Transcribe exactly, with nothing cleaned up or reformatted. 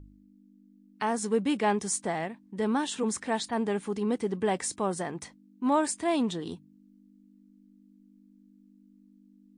As we began to stare, the mushrooms crushed underfoot emitted black spores and, more strangely,